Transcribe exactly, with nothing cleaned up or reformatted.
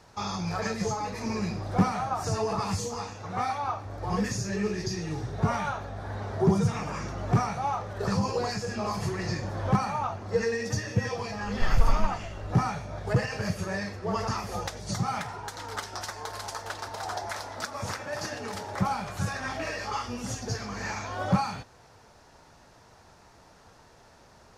Identify coming. So about swat. I'm missing a unit to you. The whole Western North region. You're in Tibet when I'm here. Wherever friend, what I for.